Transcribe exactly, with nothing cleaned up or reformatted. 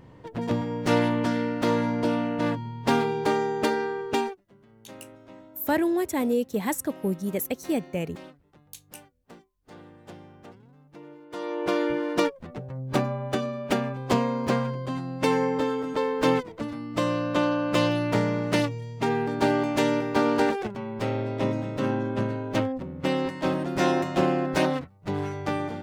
Farin wata ne yake haska kogi da tsakiyar dare.